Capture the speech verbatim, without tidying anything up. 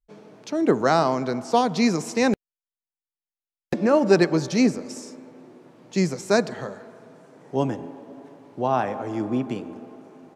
turned around and saw Jesus standing. She didn't know that it was Jesus. Jesus said to her, "Woman, why are you weeping?